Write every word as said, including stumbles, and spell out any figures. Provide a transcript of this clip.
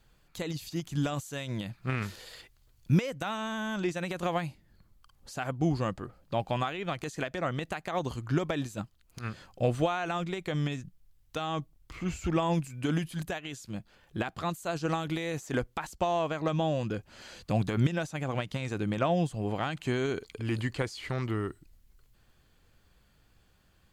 qualifiés qui l'enseignent. Mm. Mais dans les années quatre-vingts, ça bouge un peu. Donc, on arrive dans ce qu'il appelle un métacadre globalisant. Mm. On voit l'anglais comme étant plus sous l'angle de l'utilitarisme. L'apprentissage de l'anglais, c'est le passeport vers le monde. Donc, de dix-neuf cent quatre-vingt-quinze à deux mille onze, on voit vraiment que... L'éducation de...